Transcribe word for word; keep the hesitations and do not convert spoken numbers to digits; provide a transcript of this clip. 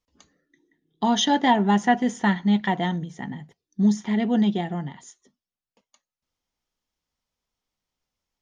آشا در وسط صحنه قدم میزند. مضطرب و نگران است.